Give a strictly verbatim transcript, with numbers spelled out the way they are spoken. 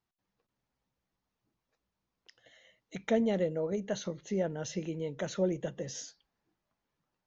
Ekainaren hogeita zortzian hasi ginen kasualitatez.